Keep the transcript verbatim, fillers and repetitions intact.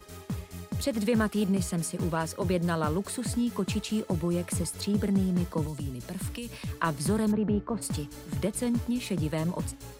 Před dvěma týdny jsem si u vás objednala luxusní kočičí obojek se stříbrnými kovovými prvky a vzorem rybí kosti v decentně šedivém odstínu.